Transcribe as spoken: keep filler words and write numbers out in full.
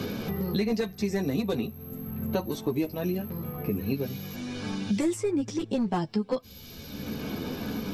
लेकिन जब चीजें नहीं बनी तब उसको भी अपना लिया कि नहीं बनी। दिल से निकली इन बातों को